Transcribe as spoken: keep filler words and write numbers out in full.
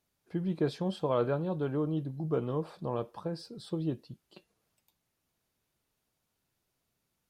Publication sera la dernière de Leonid Goubanov dans la presse soviétique.